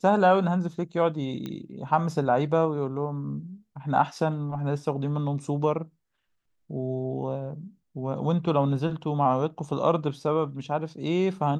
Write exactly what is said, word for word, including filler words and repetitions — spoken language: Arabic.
سهل قوي ان هانز فليك يقعد ي- يحمس اللعيبه ويقول لهم احنا احسن واحنا لسه واخدين منهم سوبر و... و... وانتوا لو نزلتوا معنوياتكم في الارض بسبب مش عارف ايه فهن